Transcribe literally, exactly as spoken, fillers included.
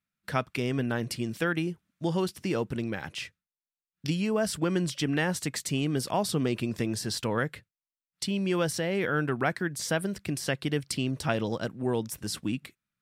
Cup game in nineteen thirty will host the opening match. The U S women's gymnastics team is also making things historic. Team U S A earned a record seventh consecutive team title at Worlds this week,